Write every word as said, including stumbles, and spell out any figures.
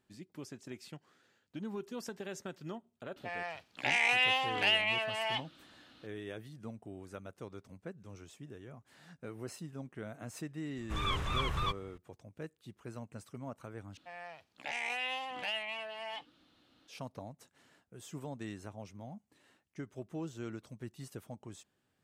musique pour cette sélection de nouveautés. On s'intéresse maintenant à la trompette. Oui, tout à fait, un autre instrument. Et avis donc aux amateurs de trompette, dont je suis d'ailleurs. Euh, voici donc un C D d'œuvres pour trompette qui présente l'instrument à travers un chantante, souvent des arrangements que propose le trompettiste franco-suisse